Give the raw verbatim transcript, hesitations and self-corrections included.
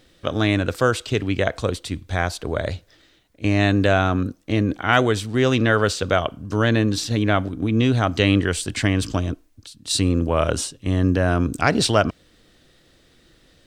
Atlanta, the first kid we got close to passed away. And um, and I was really nervous about Brennan's, you know, we knew how dangerous the transplant scene was. And um, I just let